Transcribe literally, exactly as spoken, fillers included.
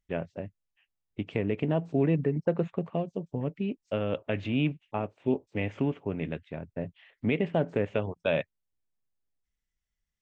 जाता है, ठीक है? लेकिन आप पूरे दिन तक उसको खाओ तो बहुत ही अ, अजीब आपको महसूस होने लग जाता है। मेरे साथ तो ऐसा होता है।